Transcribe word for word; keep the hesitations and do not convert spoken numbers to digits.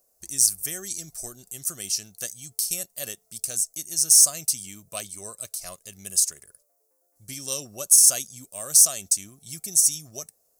is very important information that you can't edit because it is assigned to you by your account administrator. Below what site you are assigned to, you can see what